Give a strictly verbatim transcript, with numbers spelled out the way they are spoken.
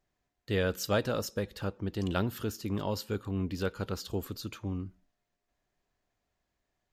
Der zweite Aspekt hat mit den langfristigen Auswirkungen dieser Katastrophe zu tun.